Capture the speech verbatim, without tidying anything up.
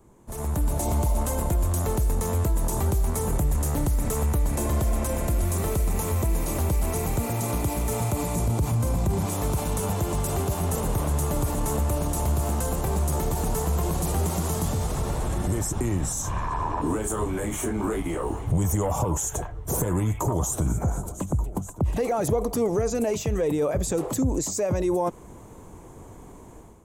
This is Resonation Radio with your host, Ferry Corsten. Hey guys, welcome to Resonation Radio, episode two seventy-one.